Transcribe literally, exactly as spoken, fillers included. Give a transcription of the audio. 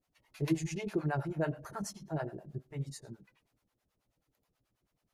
Elle est jugée comme la rivale principale de Payson.